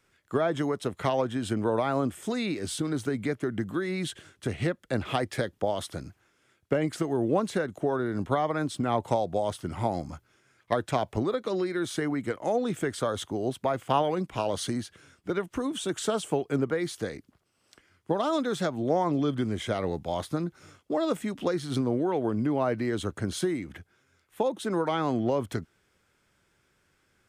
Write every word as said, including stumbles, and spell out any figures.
Graduates of colleges in Rhode Island flee as soon as they get their degrees to hip and high-tech Boston. Banks that were once headquartered in Providence now call Boston home. Our top political leaders say we can only fix our schools by following policies that have proved successful in the Bay State. Rhode Islanders have long lived in the shadow of Boston, one of the few places in the world where new ideas are conceived. Folks in Rhode Island love to